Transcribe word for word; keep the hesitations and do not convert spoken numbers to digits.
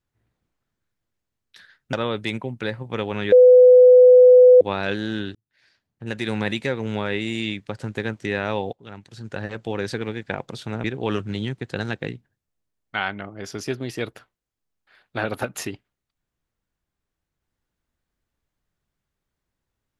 Claro, es bien complejo, pero bueno, yo igual en Latinoamérica, como hay bastante cantidad o gran porcentaje de pobreza, creo que cada persona, o los niños que están en la calle. Ah, no, eso sí es muy cierto. La verdad, sí.